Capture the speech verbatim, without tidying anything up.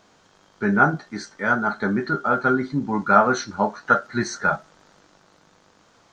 Benannt ist er nach der mittelalterlichen bulgarischen Hauptstadt Pliska.